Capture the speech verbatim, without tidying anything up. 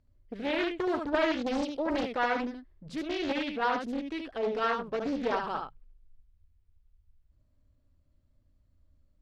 Rail ढोई नेईं होने कारण जि'नें लेई राजनीतिक अलगाव बधी गेआ हा।